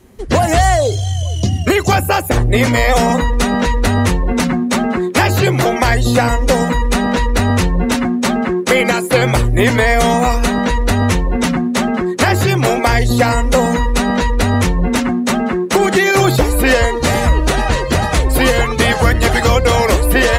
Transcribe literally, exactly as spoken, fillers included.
Oye, ni kwa sasa nimeo heshimu maisha yangu. Minasema nimeoa heshimu maisha yangu. Kujirusha siendi, siendi kwenye vigodoro siendi.